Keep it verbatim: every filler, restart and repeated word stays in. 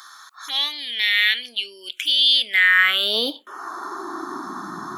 ห้องน้ำอยู่ที่ไหน